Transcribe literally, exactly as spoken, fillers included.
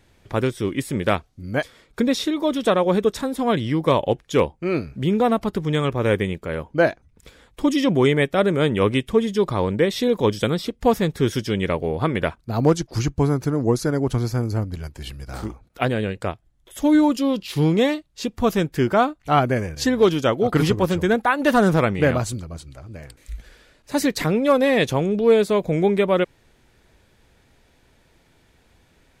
받을 수 있습니다. 네. 근데 실거주자라고 해도 찬성할 이유가 없죠. 음. 민간 아파트 분양을 받아야 되니까요. 네. 토지주 모임에 따르면 여기 토지주 가운데 실거주자는 십 퍼센트 수준이라고 합니다. 나머지 구십 퍼센트는 월세 내고 전세 사는 사람들이란 뜻입니다. 그, 아니, 아니, 그러니까 소유주 중에 십 퍼센트가 아, 네네네. 실거주자고 아, 그렇죠, 구십 퍼센트는 그렇죠. 딴 데 사는 사람이에요. 네, 맞습니다. 맞습니다. 네. 사실 작년에 정부에서 공공개발을